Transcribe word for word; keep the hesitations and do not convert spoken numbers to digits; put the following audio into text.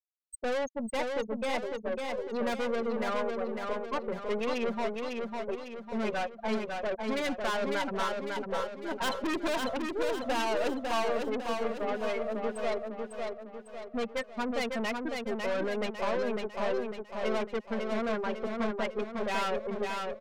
so subjective again, again, you never really know what happens. For you, you hold, you, you hold, you, you hold, oh my God, oh my God, I can't stop, I'm not, I'm not, I'm not, I'm not, I'm not, I'm not, make your content connect to people, and then they follow you, they follow you, they like your persona, like the ones that you put out, and out.